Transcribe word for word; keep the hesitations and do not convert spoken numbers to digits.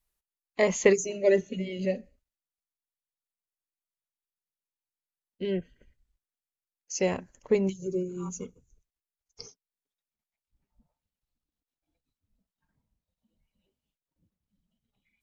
Esseri singole si dice. Mm, sì, eh, quindi direi di sì.